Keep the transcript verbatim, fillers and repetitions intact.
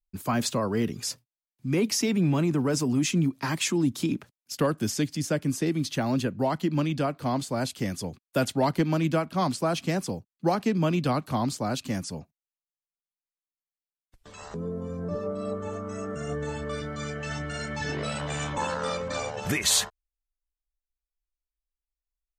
and five-star ratings. Make saving money the resolution you actually keep. Start the sixty-second savings challenge at rocketmoney.com slash cancel. That's rocketmoney.com slash cancel. rocketmoney.com slash cancel. This